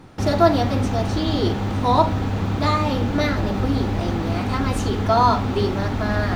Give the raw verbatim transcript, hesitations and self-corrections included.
เชื้อตัวนี้เป็นเชื้อที่พบได้มากในผู้หญิงอะไรอย่างเงี้ยถ้ามาฉีดก็ดีมาก